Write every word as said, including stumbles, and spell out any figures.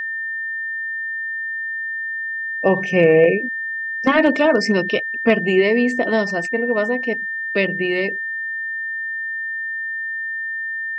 Ok. Claro, claro, sino que perdí de vista, no, ¿sabes qué es lo que pasa? Que perdí de,